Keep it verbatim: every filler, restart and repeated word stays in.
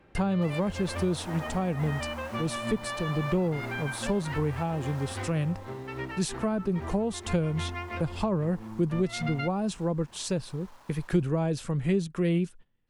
time of Rochester's retirement was fixed on the door of Salisbury House in the Strand, described in coarse terms the horror with which the wise Robert Cecil, if he could rise from his grave,